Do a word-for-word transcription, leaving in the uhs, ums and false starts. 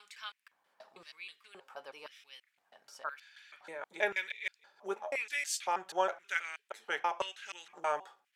Yeah, and, and with this time, one that I expect I'll tell um